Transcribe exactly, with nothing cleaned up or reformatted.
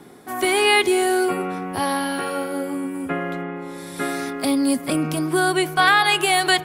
figured you out, and you're thinking we'll be fine again, but